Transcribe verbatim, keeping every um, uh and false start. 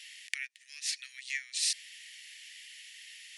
but it was no use.